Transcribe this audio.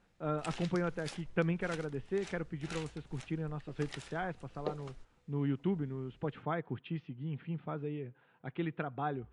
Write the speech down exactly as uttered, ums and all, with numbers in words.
uh, acompanhou até aqui, também quero agradecer. Quero pedir para vocês curtirem as nossas redes sociais, passar lá no, no YouTube, no Spotify, curtir, seguir, enfim, faz aí aquele trabalho